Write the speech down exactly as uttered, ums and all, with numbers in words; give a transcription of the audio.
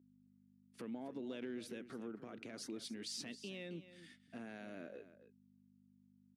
from all the letters that Perverted Podcast listeners sent in, uh,